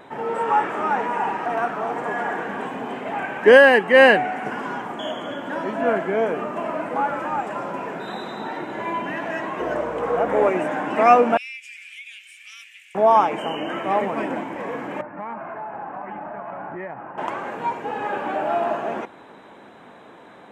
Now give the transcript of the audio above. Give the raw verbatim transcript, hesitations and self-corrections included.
Good, good. He's doing good. That boy's throw man. Twice on throwing. Yeah.